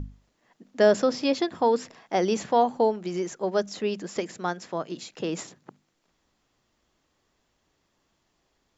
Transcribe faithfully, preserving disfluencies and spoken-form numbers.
The association holds at least four home visits over three to six months for each case